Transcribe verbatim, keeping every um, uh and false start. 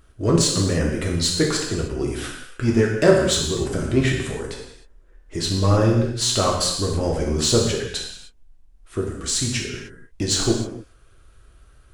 Once a man becomes fixed in a belief, be there ever so little foundation for it, his mind stops revolving the subject. Further procedure is hope.